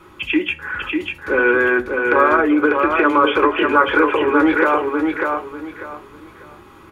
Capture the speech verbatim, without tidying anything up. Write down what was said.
Ta inwestycja ma szeroki zakres, wynika